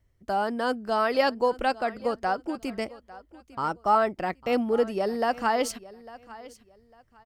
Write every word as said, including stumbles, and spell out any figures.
ನಾ ಗಾಳ್ಯಾಗ್ ಗೋಪ್ರ ಕಟ್ಗೋತ ಕೂತಿದ್ದೆ, ಆ ಕಾಂಟ್ರಾಕ್ಟೇ ಮುರದ್ ಎಲ್ಲಾ ಖಾಯಶ್.